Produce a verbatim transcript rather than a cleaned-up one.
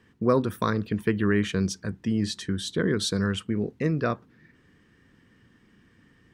well-defined configurations at these two stereo centers, we will end up